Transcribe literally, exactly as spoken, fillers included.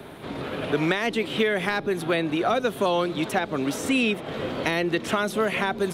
The magic here happens when the other phone, you tap on receive, and the transfer happens